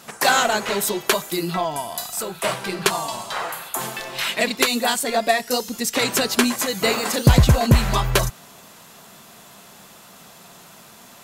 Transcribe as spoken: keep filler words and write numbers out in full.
God, I go so fucking hard, so fucking hard. Everything I say, I back up with this K. Touch me today and tonight you gon' meet my fuck.